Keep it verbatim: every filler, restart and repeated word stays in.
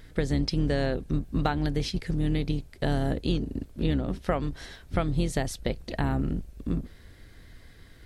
presenting the Bangladeshi community uh, in, you know, from from his aspect. Um,